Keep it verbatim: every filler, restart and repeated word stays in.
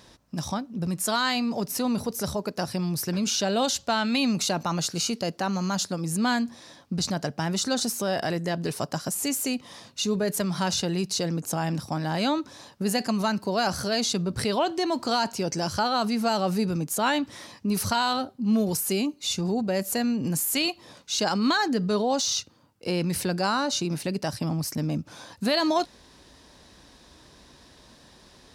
נכון, במצרים הוציאו מחוץ לחוק את האחים המוסלמים שלוש פעמים, כשהפעם השלישית הייתה ממש לא מזמן, בשנת אלפיים ושלוש עשרה, על ידי עבד אל פתאח א-סיסי, שהוא בעצם השליט של מצרים נכון להיום, וזה כמובן קורה אחרי שבבחירות דמוקרטיות, לאחר האביב הערבי במצרים, נבחר מורסי, שהוא בעצם נשיא שעמד בראש אה, מפלגה, שהיא מפלגת האחים המוסלמים. ולמרות